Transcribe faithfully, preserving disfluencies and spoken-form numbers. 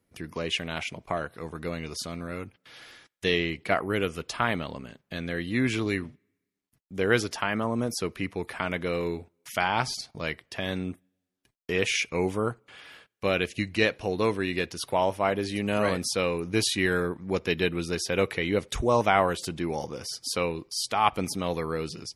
through Glacier National Park over going to the Sun Road, they got rid of the time element. And they're usually, there is a time element, so people kind of go fast, like ten-ish over. But if you get pulled over, you get disqualified, as you know. Right. And so this year, what they did was they said, okay, you have twelve hours to do all this. So stop and smell the roses.